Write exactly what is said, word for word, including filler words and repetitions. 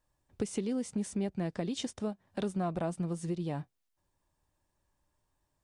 Поселилось несметное количество разнообразного зверья.